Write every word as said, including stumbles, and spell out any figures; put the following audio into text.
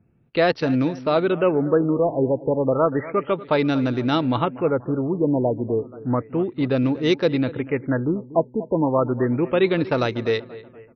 Catch ಅನ್ನು ಸಾವಿರದ ಒಂಬೈನೂರ ಐವತ್ತೆರಡರ ವಿಶ್ವಕಪ್ ಫೈನಲ್ನಲ್ಲಿನ ಮಹತ್ವದ ತಿರುವು ಎನ್ನಲಾಗಿದೆ ಮತ್ತು ಇದನ್ನು ಏಕದಿನ ಕ್ರಿಕೆಟ್ನಲ್ಲಿ ಅತ್ಯುತ್ತಮವಾದುದೆಂದು ಪರಿಗಣಿಸಲಾಗಿದೆ.